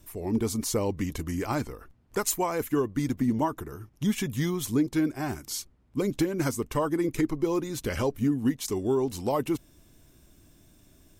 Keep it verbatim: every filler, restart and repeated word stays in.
Platform doesn't sell B two B either. That's why if you're a B two B marketer, you should use LinkedIn Ads. LinkedIn has the targeting capabilities to help you reach the world's largest